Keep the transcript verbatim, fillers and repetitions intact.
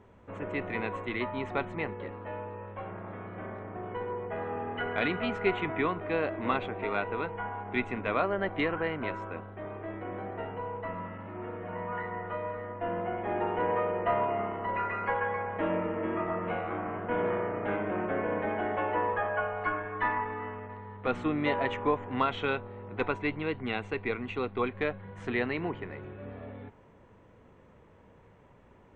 тринадцатилетней спортсменки. Олимпийская чемпионка Маша Филатова претендовала на первое место. По сумме очков Маша до последнего дня соперничала только с Леной Мухиной.